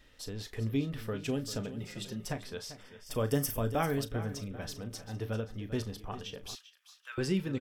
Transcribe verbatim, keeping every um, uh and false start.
convened for a joint summit in Houston, Texas, to identify barriers preventing investment and develop new business partnerships. There was even the